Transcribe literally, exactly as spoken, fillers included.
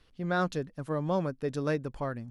He mounted, and for a moment they delayed the parting.